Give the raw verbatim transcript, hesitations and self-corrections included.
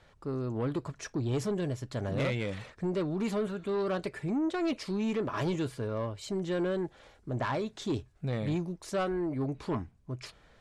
그 월드컵 축구 예선전 했었잖아요. 네, 예. 근데 우리 선수들한테 굉장히 주의를 많이 줬어요. 심지어는 나이키, 네. 미국산 용품, 뭐 축